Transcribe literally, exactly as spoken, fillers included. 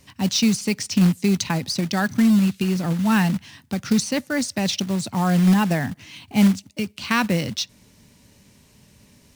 I choose sixteen food types. So dark green leafies are one, but cruciferous vegetables are another. And it, cabbage,